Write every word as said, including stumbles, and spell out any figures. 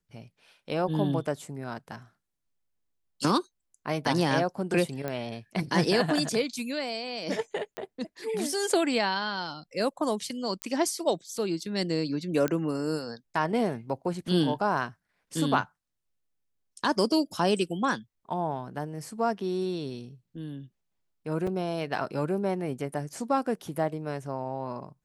네. 음, 에어컨보다 중요하다. 어? 아니다. 아니야. 에어컨도 그래. 중요해. 아, 에어컨이 제일 중요해. 무슨 소리야. 에어컨 없이는 어떻게 할 수가 없어, 요즘에는. 요즘 여름은. 나는 먹고 싶은 응, 거가 응. 수박. 아, 너도 과일이구만. 어, 나는 수박이 응, 여름에, 나, 여름에는 이제 다 수박을 기다리면서